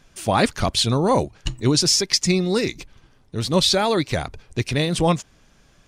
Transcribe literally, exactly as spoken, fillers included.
five cups in a row. It was a six-team league. There was no salary cap. The Canadians won